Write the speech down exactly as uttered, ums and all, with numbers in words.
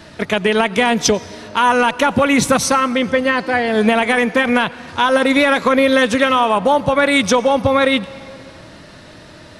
Cerca dell'aggancio alla capolista Samb, impegnata nella gara interna alla Riviera con il Giulianova. Buon pomeriggio, buon pomeriggio.